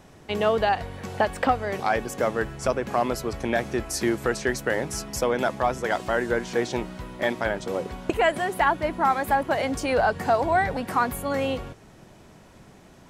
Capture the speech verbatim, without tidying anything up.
I know that that's covered. I discovered South Bay Promise was connected to first year experience. So in that process, I got priority registration and financial aid. Because of South Bay Promise, I was put into a cohort. We constantly